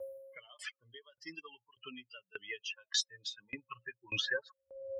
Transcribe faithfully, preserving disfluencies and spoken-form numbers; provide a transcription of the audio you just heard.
També va tindre l'oportunitat de viatjar extensament per fer concerts